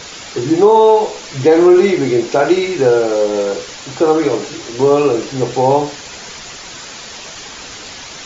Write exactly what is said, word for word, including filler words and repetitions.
As you know, generally we can study the economy of the world and Singapore